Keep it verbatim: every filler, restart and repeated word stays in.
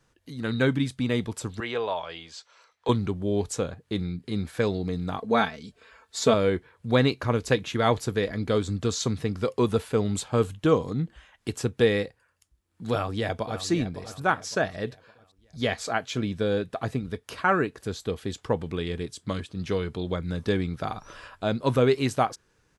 you know, nobody's been able to realise underwater in, in film in that way. So when it kind of takes you out of it and goes and does something that other films have done, it's a bit, well, yeah, but well, I've seen yeah, this. But that yeah, said, yeah, yes, actually, the I think the character stuff is probably at its most enjoyable when they're doing that. Um, although it is that